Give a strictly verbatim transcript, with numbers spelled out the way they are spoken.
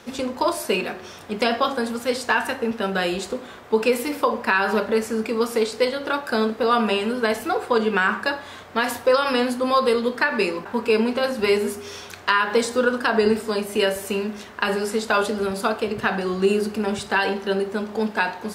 sentindo coceira. Então é importante você estar se atentando a isto, porque se for o caso, é preciso que você esteja trocando pelo menos, né, se não for de marca, mas pelo menos do modelo do cabelo, porque muitas vezes a textura do cabelo influencia sim. Às vezes você está utilizando só aquele cabelo liso que não está entrando em tanto contato com